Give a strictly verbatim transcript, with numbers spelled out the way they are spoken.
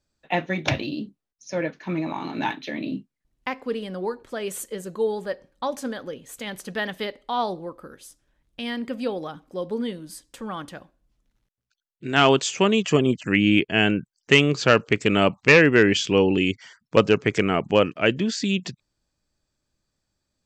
everybody sort of coming along on that journey. Equity in the workplace is a goal that ultimately stands to benefit all workers. Anne Gaviola, Global News, Toronto. Now it's twenty twenty-three and things are picking up very, very slowly, but they're picking up. But I do see t-